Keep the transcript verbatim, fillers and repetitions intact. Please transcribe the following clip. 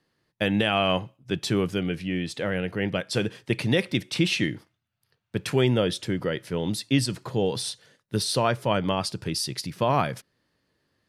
And now the two of them have used Ariana Greenblatt. So the, the connective tissue between those two great films is, of course, the sci-fi masterpiece sixty-five.